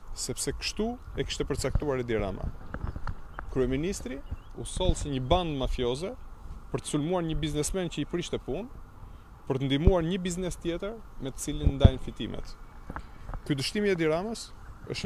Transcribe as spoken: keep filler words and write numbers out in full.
sepse kështu e kishte përcaktuar Edi Rama. Kryeministri u soll si një band mafioze për të sulmuar një biznesmen që i prishte punë, për të ndihmuar një biznes tjetër me të cilin ndajnë fitimet. Ky dështimi i Edi Ramës